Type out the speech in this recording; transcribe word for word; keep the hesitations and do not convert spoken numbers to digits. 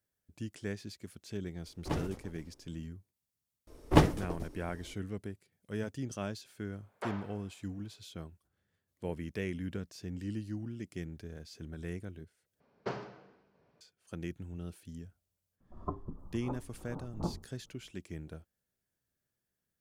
De klassiske fortællinger, som stadig kan vækkes til live. Mit navn er Bjarke Sølverbæk, og jeg er din rejsefører gennem årets julesæson, hvor vi i dag lytter til en lille julelegende af Selma Lagerlöf fra nitten hundrede og fire. Det er en af forfatterens Kristuslegender.